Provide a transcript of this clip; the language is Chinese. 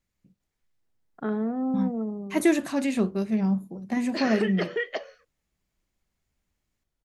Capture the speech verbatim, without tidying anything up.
嗯，他哦，就是靠这首歌非常火，但是后来就没。